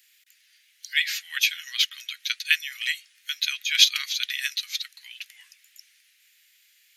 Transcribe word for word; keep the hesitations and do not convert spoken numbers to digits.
Reforging was conducted annually until just after the end of the Cold War.